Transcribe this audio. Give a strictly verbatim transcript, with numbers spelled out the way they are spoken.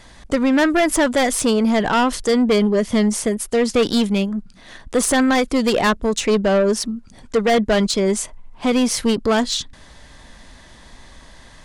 The remembrance of that scene had often been with him since Thursday evening. The sunlight through the apple tree boughs, the red bunches, Hetty's sweet blush.